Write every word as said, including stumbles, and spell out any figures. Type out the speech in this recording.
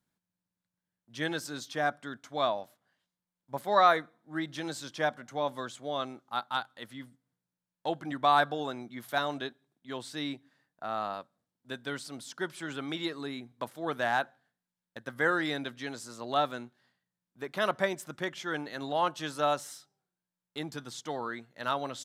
Genesis chapter twelve. Before I read Genesis chapter twelve, verse one, I, I, if you've opened your Bible and you found it, you'll see uh, that there's some scriptures immediately before that, at the very end of Genesis eleven, that kind of paints the picture and, and launches us into the story. And I want to